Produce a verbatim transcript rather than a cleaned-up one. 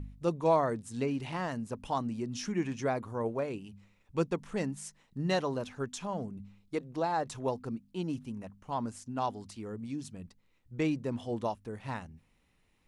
The guards laid hands upon the intruder to drag her away, but the prince nettled at her tone, yet glad to welcome anything that promised novelty or amusement, bade them hold off their hand.